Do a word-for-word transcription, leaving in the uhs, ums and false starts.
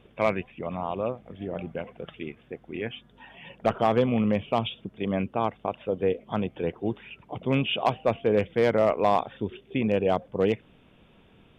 tradițională, Ziua Libertății Secuiești. Dacă avem un mesaj suplimentar față de anii trecuți, atunci asta se referă la susținerea proiectului